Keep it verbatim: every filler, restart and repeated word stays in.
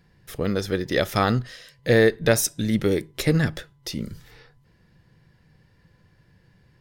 Freunde, das werdet ihr erfahren, äh, das liebe Kennap-Team.